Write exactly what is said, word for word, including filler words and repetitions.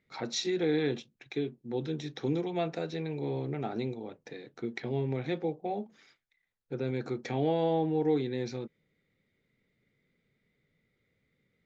가치를 이렇게 뭐든지 돈으로만 따지는 거는 아닌 것 같아. 그 경험을 해보고, 그다음에 그 경험으로 인해서